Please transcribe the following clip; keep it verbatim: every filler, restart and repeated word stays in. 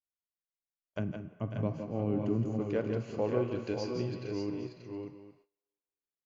And above all, don't forget to follow your destiny through